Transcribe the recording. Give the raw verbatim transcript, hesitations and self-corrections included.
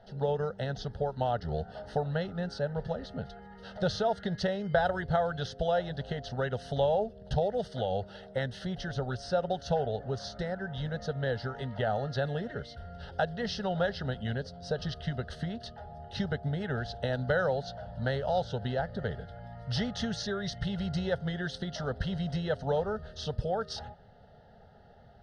rotor and support module for maintenance and replacement. The self-contained battery-powered display indicates rate of flow, total flow, and features a resettable total with standard units of measure in gallons and liters. Additional measurement units such as cubic feet, cubic meters, and barrels may also be activated. G two Series P V D F meters feature a P V D F rotor, supports